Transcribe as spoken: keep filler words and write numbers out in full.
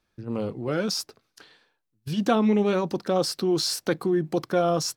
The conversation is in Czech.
Můžeme uvést. Vítám u nového podcastu Stekuj podcast.